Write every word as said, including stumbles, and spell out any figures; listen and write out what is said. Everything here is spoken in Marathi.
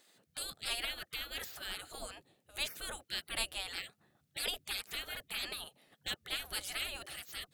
तो ऐरावतावर स्वार होऊन विश्वरूपाकडे गेला आणि त्याच्यावर त्याने आपल्या वज्रायुधाचा